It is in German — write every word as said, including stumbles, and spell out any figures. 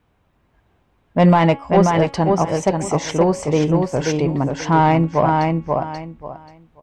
Wenn meine Großeltern auf Sächsisch loslegen, versteht man kein Wort.